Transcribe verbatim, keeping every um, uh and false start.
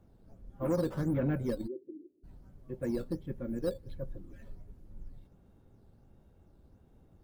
Zaborretan janaria bilatzen du, eta jatetxeetan ere eskatzen du.